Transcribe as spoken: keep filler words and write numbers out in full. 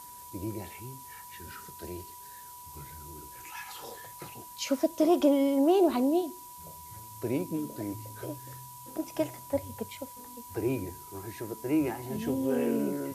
دقيقه الحين عشان اشوف الطريق ونطلع على طول على طول. تشوف الطريق لمين وعن مين؟ طريق مو طريق. انت قلت الطريق، تشوف الطريق. طريقه نروح نشوف الطريقه عشان نشوف